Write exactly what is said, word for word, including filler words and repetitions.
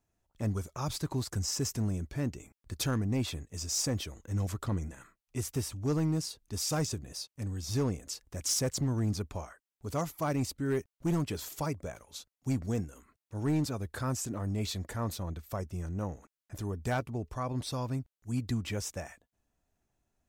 And with obstacles consistently impending, determination is essential in overcoming them. It's this willingness, decisiveness, and resilience that sets Marines apart. With our fighting spirit, we don't just fight battles, we win them. Marines are the constant our nation counts on to fight the unknown. And through adaptable problem solving, we do just that.